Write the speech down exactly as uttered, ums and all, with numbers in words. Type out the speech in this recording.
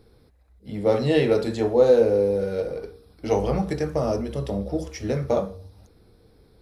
Il va venir, il va te dire, ouais, euh, genre vraiment que t'aimes pas, admettons, t'es en cours, tu l'aimes pas.